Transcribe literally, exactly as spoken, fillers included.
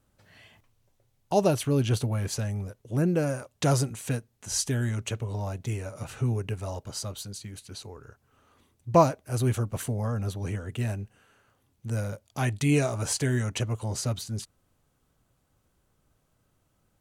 All that's really just a way of saying that Linda doesn't fit the stereotypical idea of who would develop a substance use disorder. But as we've heard before, and as we'll hear again, the idea of a stereotypical substance